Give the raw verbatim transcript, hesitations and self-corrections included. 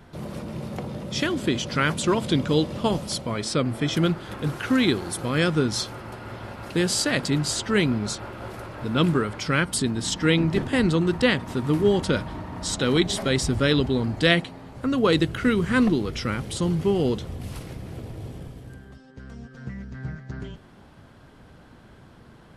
Shellfish traps are often called pots by some fishermen and creels by others. They are set in strings. The number of traps in the string depends on the depth of the water, stowage space available on deck, and the way the crew handle the traps on board.